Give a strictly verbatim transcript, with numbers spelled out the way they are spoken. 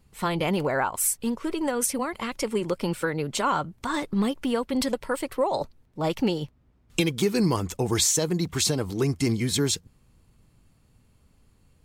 find anywhere else, including those who aren't actively looking for a new job, but might be open to the perfect role, like me. In a given month, over seventy percent of LinkedIn users